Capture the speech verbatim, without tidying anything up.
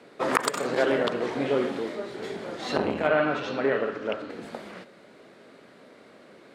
As galegas de dos mil oito se dedicaran a Xosé María Alberto Plat.